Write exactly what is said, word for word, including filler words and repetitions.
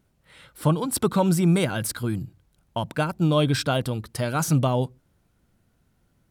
Von uns bekommen Sie mehr als Grün. Ob Gartenneugestaltung, Terrassenbau